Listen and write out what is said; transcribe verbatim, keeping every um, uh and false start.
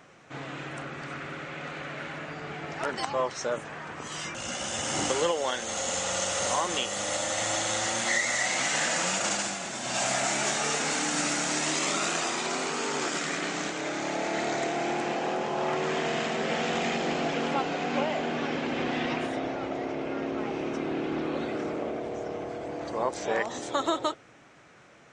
twelve seven. The little one on me. twelve six.